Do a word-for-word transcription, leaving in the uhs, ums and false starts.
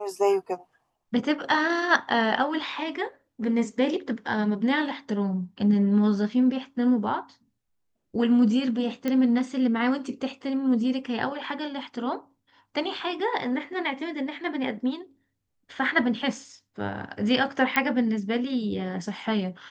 ازاي وكده؟ بتبقى آه، اول حاجه بالنسبه لي بتبقى مبنيه على الاحترام، ان الموظفين بيحترموا بعض والمدير بيحترم الناس اللي معاه وانتي بتحترمي مديرك. هي اول حاجه الاحترام. تاني حاجه ان احنا نعتمد ان احنا بني ادمين، فاحنا بنحس، فدي اكتر حاجه بالنسبه لي آه، صحيه.